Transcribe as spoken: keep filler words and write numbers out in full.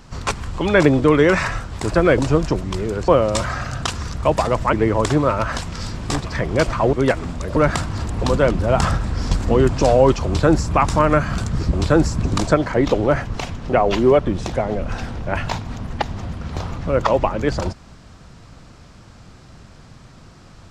咁你令到你咧就真係咁想做嘢嘅。咁啊九八嘅反而厲害添啊！要停一唞，個人唔係咁咧，咁我真係唔使啦。我要再重新 start 翻啦，重新重新啟動咧，又要一段時間㗎啦。啊，因為九八啲神。